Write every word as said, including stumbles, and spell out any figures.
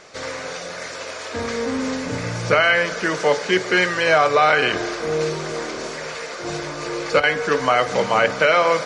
Thank you for keeping me alive. Thank you my, for my health.